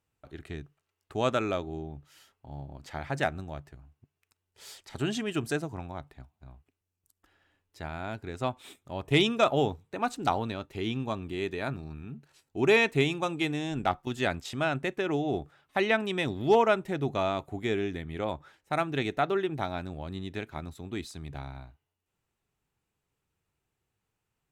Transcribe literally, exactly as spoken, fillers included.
이렇게 도와달라고 어, 잘 하지 않는 것 같아요. 자존심이 좀 세서 그런 것 같아요. 어. 자, 그래서 어, 대인관 어, 때마침 나오네요. 대인관계에 대한 운. 올해 대인관계는 나쁘지 않지만 때때로 한량님의 우월한 태도가 고개를 내밀어 사람들에게 따돌림 당하는 원인이 될 가능성도 있습니다.